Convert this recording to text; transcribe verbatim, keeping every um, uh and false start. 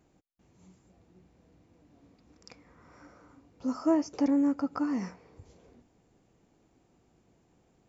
плохая сторона какая